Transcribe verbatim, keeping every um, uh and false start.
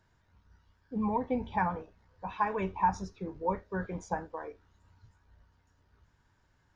In Morgan County, the highway passes through Wartburg and Sunbright.